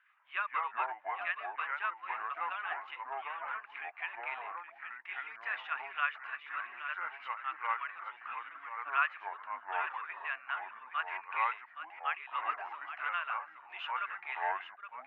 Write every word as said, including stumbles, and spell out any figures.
याबरोबर त्याने पंजाबमधील अफगाणांचे नियंत्रण खिळखिळे केले. दिल्लीच्या शाही राजधानीवर दरवर्षी आक्रमणे रोखून राजपूत राजमहिल्यांना अधीन केले आणि अवध संस्थानाला निष्प्रभ केले.